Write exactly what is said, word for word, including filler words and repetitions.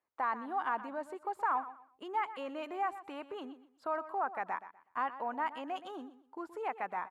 ᱛᱟᱱᱤᱭᱚ ᱟᱹᱫᱤᱵᱟᱹᱥᱤ ᱠᱚ ᱥᱟᱶ ᱤᱧᱟᱹᱜ ᱮᱱᱮᱡ ᱨᱮᱭᱟᱜ ᱥᱴᱮᱯ ᱤᱧ ᱥᱚᱲᱠᱚ ᱟᱠᱟᱫᱟ ᱟᱨ ᱚᱱᱟ ᱮᱱᱮᱡ ᱤᱧ ᱠᱩᱥᱤ ᱟᱠᱟᱫᱟ ᱾